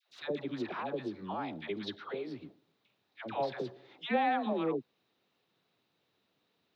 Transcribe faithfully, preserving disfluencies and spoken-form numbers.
said that he was out of his mind, that he was crazy. And Paul says, yeah, I'm a little